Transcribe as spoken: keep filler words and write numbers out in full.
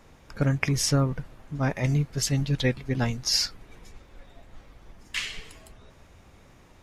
Currently served by any passenger railway lines.